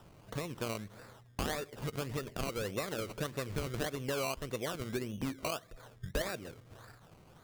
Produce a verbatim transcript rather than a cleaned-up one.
come from our, from him as a runner, come from him having no offensive lineman getting beat up badly.